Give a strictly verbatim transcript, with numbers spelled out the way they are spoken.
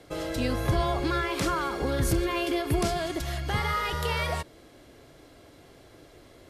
You thought my heart was made of wood, but I can...